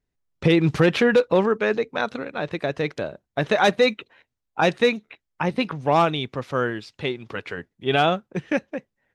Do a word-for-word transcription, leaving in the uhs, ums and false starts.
Peyton Pritchard over Benedict Mathurin? I think I take that. I think I think I think I think Ronnie prefers Peyton Pritchard, you know?